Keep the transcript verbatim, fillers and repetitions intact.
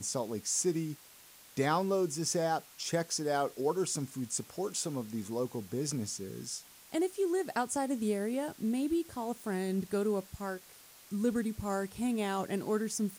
Salt Lake City, downloads this app, checks it out, orders some food, supports some of these local businesses. And if you live outside of the area, maybe call a friend, go to a park, Liberty Park, hang out, and order some